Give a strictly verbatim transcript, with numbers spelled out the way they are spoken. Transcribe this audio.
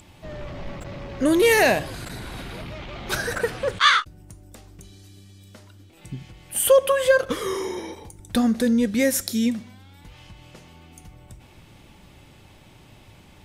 No nie! Co tu ziar... Tamten niebieski...